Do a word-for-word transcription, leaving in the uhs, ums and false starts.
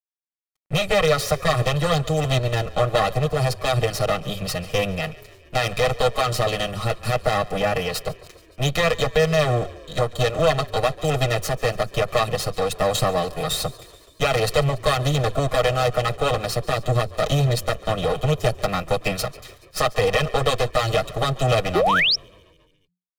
Nigeriassa kahden joen tulviminen on vaatinut lähes kahdensadan ihmisen hengen. Näin kertoo kansallinen hätäapujärjestö. Niger ja Benue-jokien uomat ovat tulvineet sateen takia kahdessatoista osavaltiossa. Järjestön mukaan viime kuukauden aikana kolmesataatuhatta ihmistä on joutunut jättämään kotinsa. Sateiden odotetaan jatkuvan tulevina viikkoina.